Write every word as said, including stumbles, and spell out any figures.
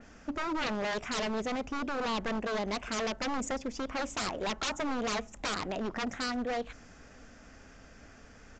ไม่ต้องห่วงเลยค่ะเรามีเจ้าหน้าที่ดูแลบนเรือนะคะแล้วก็มีเสื้อชูชีพให้ใส่แล้วก็จะมีไลฟ์การ์ดเนี่ยอยู่ข้างๆด้วย